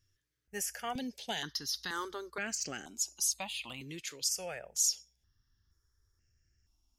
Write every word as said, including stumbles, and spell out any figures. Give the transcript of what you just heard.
This common plant is found on grasslands, especially neutral soils.